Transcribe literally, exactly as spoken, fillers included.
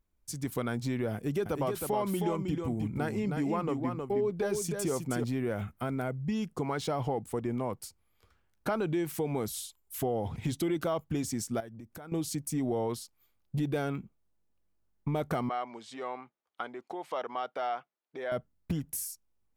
city for Nigeria. E get about four million people. Na im be one of the oldest city of Nigeria and a big commercial hub for the north. Kano dey famous for historical places like the Kano City Walls, Gidan Makama Museum, and the Kofar Mata. They are pits